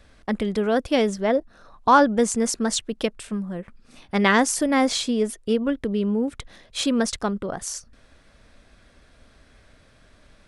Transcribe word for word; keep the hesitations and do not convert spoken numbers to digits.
Until Dorothea is well, all business must be kept from her, and as soon as she is able to be moved, she must come to us."